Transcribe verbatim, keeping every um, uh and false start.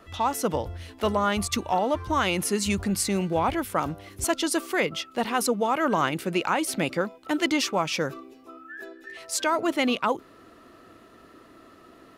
possible. The lines to all appliances you consume water from, such as a fridge that has a water line for the ice maker and the dishwasher. Start with any out